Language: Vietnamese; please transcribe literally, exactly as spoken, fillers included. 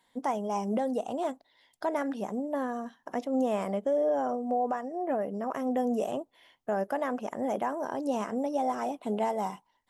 Ảnh toàn làm đơn giản á anh. Có năm thì ảnh ờ, ở trong nhà này cứ ờ, mua bánh rồi nấu ăn đơn giản, rồi có năm thì ảnh lại đón ở nhà ảnh ở Gia Lai á, thành ra là